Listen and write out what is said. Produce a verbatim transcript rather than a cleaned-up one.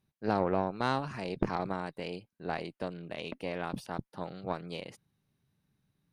流浪貓喺跑馬地禮頓里嘅垃圾桶搵野食